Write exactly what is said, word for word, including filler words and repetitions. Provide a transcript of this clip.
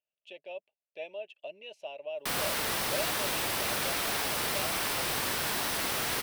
checkup તેમજ અન્ય સારવાર ઉપર